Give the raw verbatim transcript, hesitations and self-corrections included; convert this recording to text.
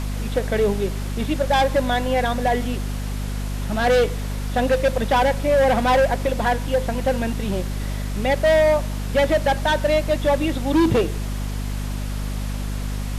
पीछे खड़े हुए। इसी प्रकार से माननीय रामलाल जी हमारे संघ के प्रचारक हैं और हमारे अखिल भारतीय संगठन मंत्री हैं। मैं तो जैसे दत्तात्रेय के चौबीस गुरु थे,